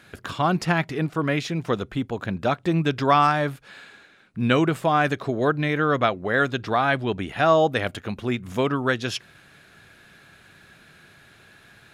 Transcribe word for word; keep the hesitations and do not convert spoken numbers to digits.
contact information for the people conducting the drive, notify the coordinator about where the drive will be held. They have to complete voter registration.